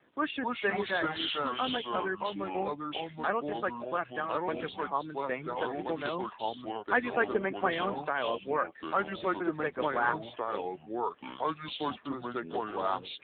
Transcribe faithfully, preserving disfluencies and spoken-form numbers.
Push your things that, unlike other people, I don't just like slap down a bunch of common things that people know. I just like to make my own style of work. I just like to make a laugh style of work. I just like to make a laugh